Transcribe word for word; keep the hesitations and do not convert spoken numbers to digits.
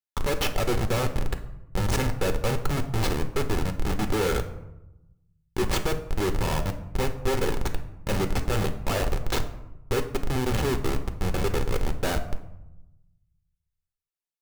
clutch out of the darkness and sink that unconscious equivalent into the air. It swept through a bomb, broke their legs, and with stunning violence, broke between the shoulders and the middle of the back.